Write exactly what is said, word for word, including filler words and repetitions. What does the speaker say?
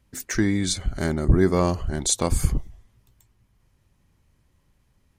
With trees and a river and stuff.